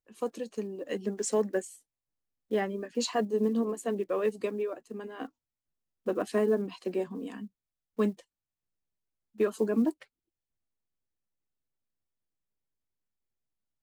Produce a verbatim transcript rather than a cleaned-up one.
فترة ال... الانبساط بس. يعني ما فيش حد منهم مثلا بيبقى واقف جنبي وقت ما انا ببقى فعلا محتاجاهم يعني. وانت بيقفوا جنبك؟